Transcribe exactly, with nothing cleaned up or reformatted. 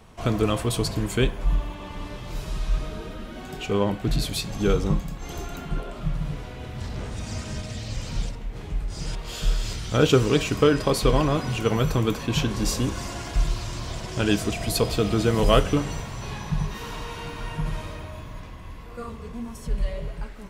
Prenne de l'info sur ce qu'il me fait. Je vais avoir un petit souci de gaz. Hein. Ouais, j'avouerai que je suis pas ultra serein là. Je vais remettre un battery shield d'ici. Allez, il faut que je puisse sortir le deuxième oracle.